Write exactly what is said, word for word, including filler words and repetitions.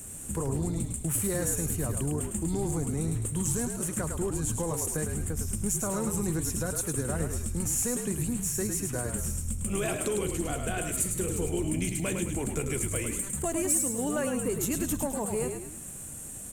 ProUni, o FIES sem fiador, o novo Enem, duzentas e quatorze escolas técnicas, instalamos universidades federais em cento e vinte e seis cidades. Não é à toa que o Haddad se transformou no ministro mais importante desse país. Por isso, Lula é impedido de concorrer